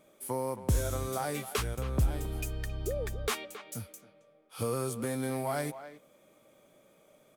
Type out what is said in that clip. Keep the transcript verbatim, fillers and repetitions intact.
for a better life, better life. Uh, husband and wife.